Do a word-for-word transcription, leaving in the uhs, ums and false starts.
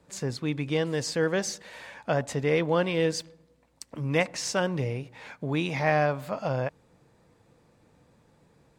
As we begin this service uh, today, one is next Sunday we have uh,